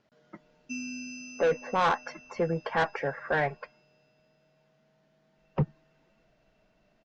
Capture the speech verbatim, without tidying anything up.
They plot to recapture Frank.